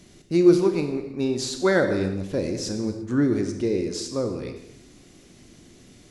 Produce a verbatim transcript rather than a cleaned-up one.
He was looking me squarely in the face and withdrew his gaze slowly.